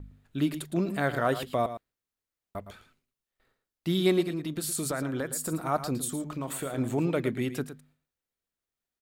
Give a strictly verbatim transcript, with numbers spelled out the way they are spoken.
liegt unerreichbar ab. Diejenigen, die bis zu seinem letzten Atemzug noch für ein Wunder gebetet